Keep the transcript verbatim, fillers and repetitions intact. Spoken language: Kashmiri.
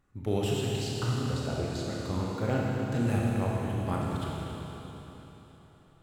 بہٕ اوسُس أکس اہم دستاویزس پیٹھ کٲم کران تہٕ لیپ ٹاپ ہیوٚت بند گژھُن۔